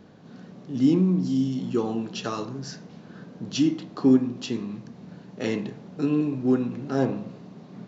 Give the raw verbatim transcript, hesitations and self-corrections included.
Lim Yi Yong Charles Jit Koon Ch'ng and Ng Woon Lam